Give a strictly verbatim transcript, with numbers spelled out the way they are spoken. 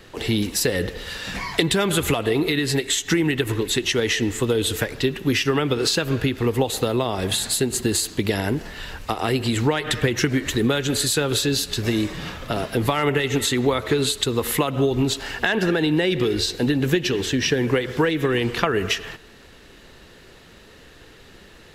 He said, in terms of flooding, it is an extremely difficult situation for those affected. We should remember that seven people have lost their lives since this began. Uh, I think he's right to pay tribute to the emergency services, to the uh, Environment Agency workers, to the flood wardens, and to the many neighbours and individuals who've shown great bravery and courage